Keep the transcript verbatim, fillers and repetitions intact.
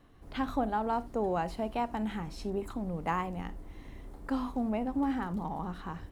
ถ้าคนรอบๆตัวช่วยแก้ปัญหาชีวิตของหนูได้เนี่ยก็คงไม่ต้องมาหาหมออะค่ะ